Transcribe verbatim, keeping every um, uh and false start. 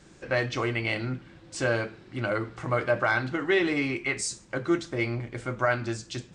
they're joining in to, you know, promote their brand. But really, it's a good thing if a brand is just